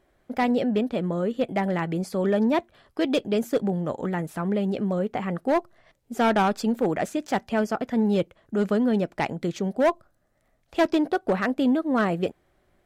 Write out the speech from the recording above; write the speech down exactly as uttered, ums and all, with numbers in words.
Ca nhiễm biến thể mới hiện đang là biến số lớn nhất, quyết định đến sự bùng nổ làn sóng lây nhiễm mới tại Hàn Quốc. Do đó, chính phủ đã siết chặt theo dõi thân nhiệt đối với người nhập cảnh từ Trung Quốc. Theo tin tức của hãng tin nước ngoài Viện